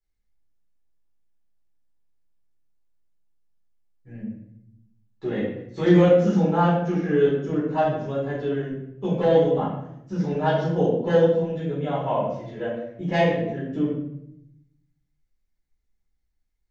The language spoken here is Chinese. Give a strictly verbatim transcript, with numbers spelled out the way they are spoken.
嗯。对，所以说自从他就是就是他，你说他就是动高宗嘛，自从他之后，高宗这个庙号其实一开始是就